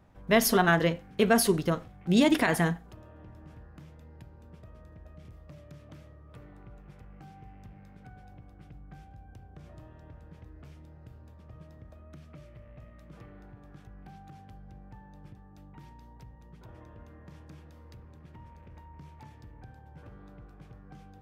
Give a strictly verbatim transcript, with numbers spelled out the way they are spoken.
verso la madre e va subito. Via di casa.